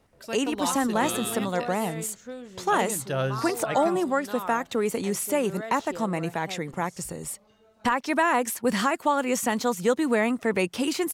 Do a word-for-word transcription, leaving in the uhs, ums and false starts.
eighty percent less than similar brands. Plus, Quince only works with factories that use safe and ethical manufacturing practices. Pack your bags with high-quality essentials you'll be wearing for vacations